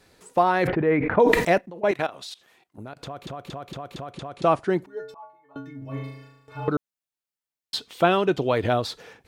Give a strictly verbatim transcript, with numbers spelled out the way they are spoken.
Five today, Coke at the White House. We're not talking, talking, talking, talking, talking, talking soft drink. We're talking about the white powder found at the White House